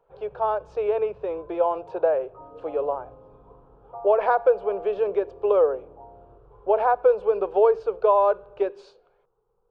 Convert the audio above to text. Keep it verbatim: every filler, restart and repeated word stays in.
You can't see anything beyond today for your life. What happens when vision gets blurry? What happens when the voice of God gets